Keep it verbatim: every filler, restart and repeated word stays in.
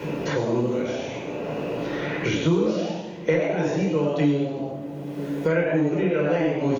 Jesus é trazido ao templo para cumprir a lei de Moisés.